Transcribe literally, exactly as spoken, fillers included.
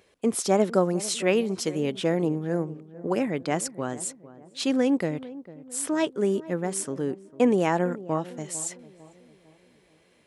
Instead of going straight into the adjourning room where her desk was, she lingered, slightly irresolute, in the outer office.